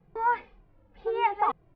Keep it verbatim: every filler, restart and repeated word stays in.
พี่สอง